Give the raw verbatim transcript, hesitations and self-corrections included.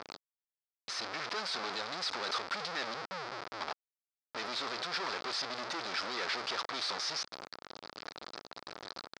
Ces bulletins se modernisent pour être plus dynamiques, mais vous aurez toujours la possibilité de jouer à Joker Plus en système.